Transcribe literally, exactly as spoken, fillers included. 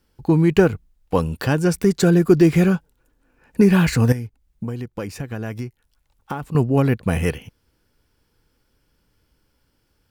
को मिटर पङ्खा जस्तै चलेको देखेर निराश हुँदै मैले पैसाका लागि आफ्नो वालेटमा हेरेँ।